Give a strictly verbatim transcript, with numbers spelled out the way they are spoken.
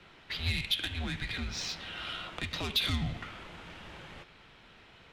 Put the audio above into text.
pH anyway, because I plateaued.